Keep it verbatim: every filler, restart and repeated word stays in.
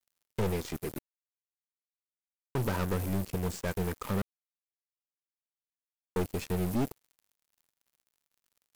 انرژی بدید. به همراه لینک مستقیم کانال که شنیدید